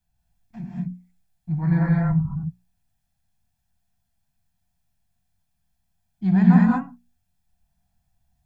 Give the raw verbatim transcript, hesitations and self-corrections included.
Igual era. Y velo,